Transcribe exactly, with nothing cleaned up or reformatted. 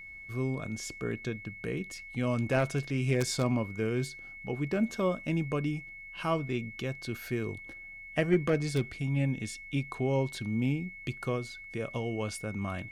and spirited debate. You'll undoubtedly hear some of those, but we don't tell anybody how they get to feel. Everybody's opinion is equal to me because they're all worse than mine.